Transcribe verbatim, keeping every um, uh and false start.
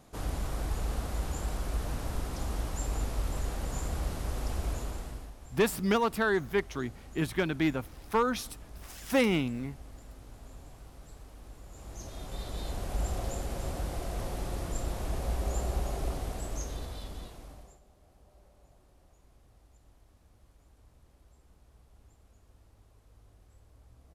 This military victory is going to be the first thing